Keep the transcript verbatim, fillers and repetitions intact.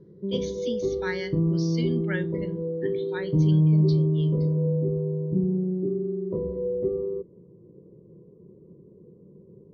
This ceasefire was soon broken and fighting continued.